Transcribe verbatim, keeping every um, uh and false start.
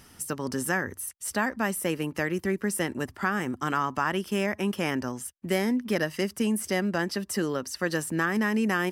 desserts. Start by saving thirty-three percent with Prime on all body care and candles. Then get a fifteen-stem bunch of tulips for just nine ninety-nine